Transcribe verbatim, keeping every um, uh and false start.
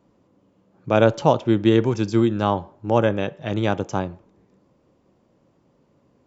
but I thought we'd be able to do it now more than at any other time